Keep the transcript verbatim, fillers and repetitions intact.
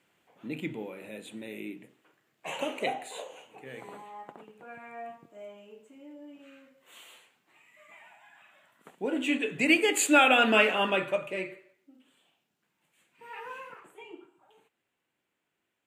Nicky Boy has made cupcakes. Okay. Happy birthday to you. What did you do? Did he get snot on my on my cupcake?